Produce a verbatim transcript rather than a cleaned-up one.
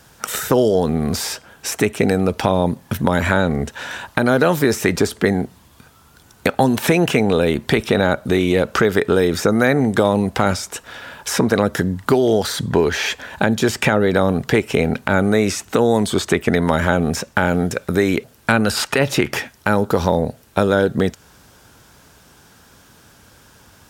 thorns sticking in the palm of my hand. And I'd obviously just been unthinkingly picking at the uh, privet leaves and then gone past something like a gorse bush and just carried on picking, and these thorns were sticking in my hands, and the anaesthetic alcohol allowed me